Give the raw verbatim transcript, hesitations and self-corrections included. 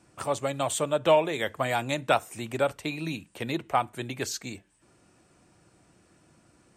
achos mae'n noson nadolig ac mae angen dathlu gyda'r teulu cyn i'r plant fynd i gysgu.